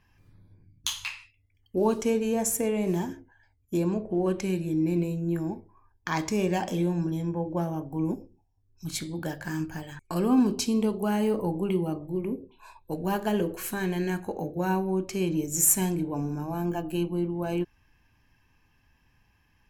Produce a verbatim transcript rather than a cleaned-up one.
Wooteeri ya Serena y'emu ku wooteeri ennene ennyo ate era ey'omulembe ogwa waggulu mu kibuga Kampala. Olw'omutindo gwayo oguli waggulu ogwagala okufaananako ogwa wooteeri ezisangibwa mu mawanga g'ebweru waayo.